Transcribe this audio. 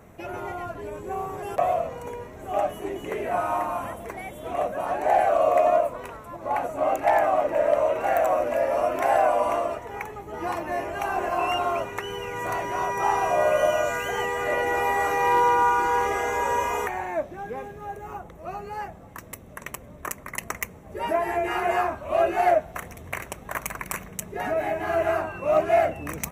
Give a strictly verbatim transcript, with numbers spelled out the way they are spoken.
Ole!